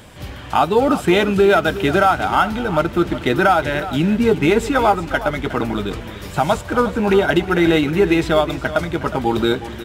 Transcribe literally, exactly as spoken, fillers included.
அதோடு சேர்ந்து அதற்கு எதிராக ஆங்கில மருத்துவத்திற்கு எதிராக இந்திய தேசியவாதம் கட்டமைக்கப்படும் பொழுது, சமஸ்கிருதத்தினுடைய அடிப்படையிலே இந்திய தேசியவாதம் கட்டமைக்கப்பட்ட பொழுது